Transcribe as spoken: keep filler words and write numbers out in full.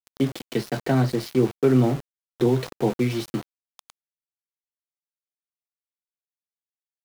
que certains associent au feulement, d'autres au rugissement.